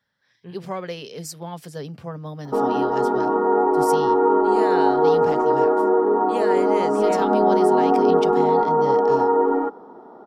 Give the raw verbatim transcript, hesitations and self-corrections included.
Mm-hmm. It probably is one of the important moments for you as well to see yeah. the impact you have. Yeah, it is. Can you yeah. tell me what it's like in Japan and the, uh,